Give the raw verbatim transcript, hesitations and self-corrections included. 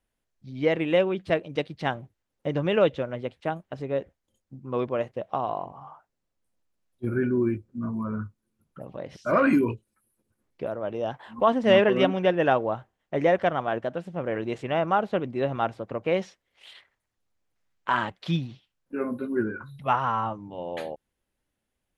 Jerry Lewis, Cha- Jackie Chan. En dos mil ocho no es Jackie Chan, así que me voy por este. Ah, Jerry Lewis, no, bueno. no puede ¿Estaba ser. vivo? Qué barbaridad. No, ¿Cuándo se no me celebra el Día acuerdo. Mundial del Agua? El Día del Carnaval, el catorce de febrero, el diecinueve de marzo, el veintidós de marzo. Creo que es aquí. Yo no tengo idea. Vamos.